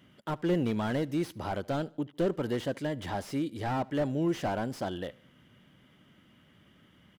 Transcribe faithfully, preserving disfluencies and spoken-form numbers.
आपले निमाणे दीस भारतांत उत्तर प्रदेशांतल्या झांसी ह्या आपल्या मूळ शारांत सारले.